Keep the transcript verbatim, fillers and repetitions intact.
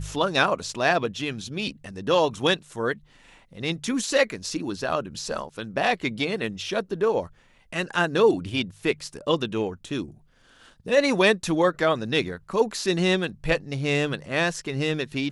flung out a slab of Jim's meat, and the dogs went for it, and in two seconds he was out himself and back again and shut the door, and I knowed he'd fixed the other door too. Then he went to work on the nigger, coaxing him and petting him and asking him if he'd